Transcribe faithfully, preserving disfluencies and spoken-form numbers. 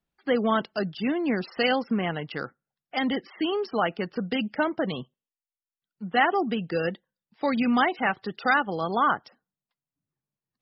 They want a junior sales manager, and it seems like it's a big company. That'll be good, for you might have to travel a lot.